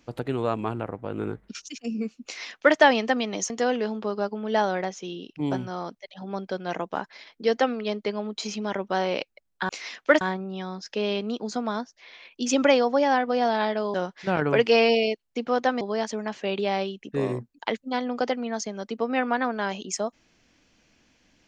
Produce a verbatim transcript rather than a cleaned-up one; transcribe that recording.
hasta que no da más la ropa, ¿entendés? Pero está bien también eso, te volvés un poco acumulador así Mm, cuando tenés un montón de ropa. Yo también tengo muchísima ropa de pero años que ni uso más y siempre digo voy a dar, voy a dar o claro, porque tipo también voy a hacer una feria y tipo sí. al final nunca termino haciendo. Tipo mi hermana una vez hizo